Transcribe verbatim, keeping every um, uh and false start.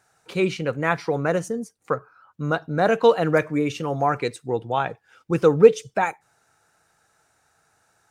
application of natural medicines for me- medical and recreational markets worldwide, with a rich back